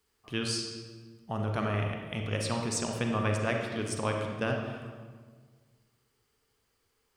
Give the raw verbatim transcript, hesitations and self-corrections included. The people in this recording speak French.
plus, on a comme l'impression que si on fait une mauvaise blague et que l'auditoire est plus dedans,